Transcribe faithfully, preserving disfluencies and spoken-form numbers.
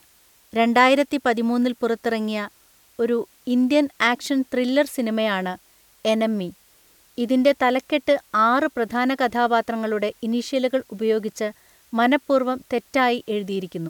രണ്ടായിരത്തിപതിമൂന്നിൽ പുറത്തിറങ്ങിയ ഒരു Indian action thriller സിനിമയാണ് എനെമ്മി. ഇതിന്റെ തലക്കെട്ട് ആറ് പ്രധാന കഥാപാത്രങ്ങളുടെ ഇനീഷ്യലുകൾ ഉപയോഗിച്ച് മനഃപൂർവ്വം തെറ്റായി എഴുതിയിരിക്കുന്നു.